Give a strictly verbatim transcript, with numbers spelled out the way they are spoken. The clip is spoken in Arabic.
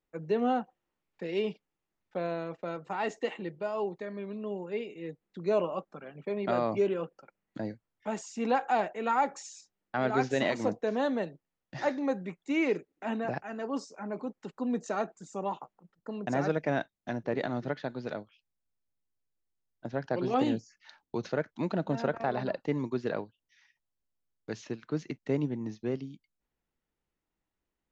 تقدمها في ايه. ف... ف... فعايز تحلب بقى وتعمل منه ايه تجاره اكتر، يعني فاهم، يبقى اه. تجاري اكتر. ايوه. بس لا، العكس. عمل جزء العكس تاني حصل اجمد. تماما، اجمد بكتير. انا ده انا بص، انا كنت في قمه سعادتي الصراحه، كنت في قمه انا عايز اقول لك، سعادتي. انا انا تقريبا انا ما اتفرجتش على الجزء الاول، انا اتفرجت على الجزء التاني والله. بس. واتفرجت، ممكن اكون لا اتفرجت لا على لا لا. حلقتين من الجزء الاول. بس الجزء التاني بالنسبه لي